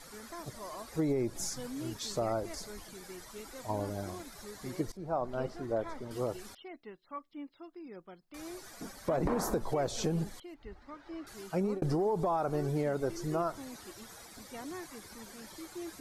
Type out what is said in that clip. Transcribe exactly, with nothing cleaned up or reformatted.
three eighths each side, all around. You can see how nicely that's going to look. But here's the question. I need a drawer bottom in here that's not